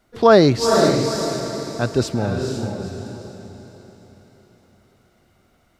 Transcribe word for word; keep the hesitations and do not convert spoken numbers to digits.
place at this moment.